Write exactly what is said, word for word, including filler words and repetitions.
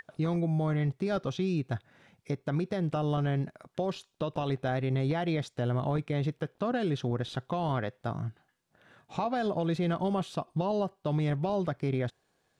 jonkunmoinen tieto siitä, että miten tällainen post-totalitäärinen järjestelmä oikein sitten todellisuudessa kaadetaan. Havel oli siinä omassa vallattomien valtakirjassa